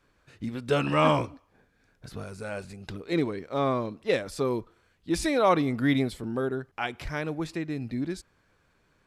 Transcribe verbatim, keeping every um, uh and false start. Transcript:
He was done wrong. That's why his eyes didn't close. Anyway, um, yeah, so you're seeing all the ingredients for murder. I kind of wish they didn't do this.